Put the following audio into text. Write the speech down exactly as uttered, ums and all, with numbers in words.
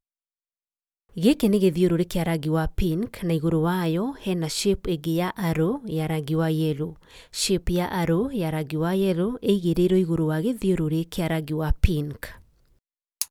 Gĩkĩ nĩ gĩthiũrũrĩ kĩa rangi wa pink na igũrũ wayo hena shape ĩngĩ ya arrow ya rangi wa yellow. Shape ya arrow ya rangi wa yellow ĩigĩrĩirwo igũrũ wa gĩthiũrũrĩ kĩa rangi wa pink.